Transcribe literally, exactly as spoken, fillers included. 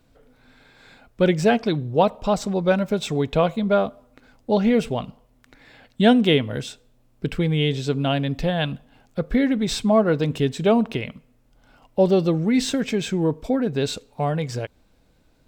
But exactly what possible benefits are we talking about? Well, here's one. Young gamers, between the ages of nine and ten, appear to be smarter than kids who don't game, although the researchers who reported this aren't exactly.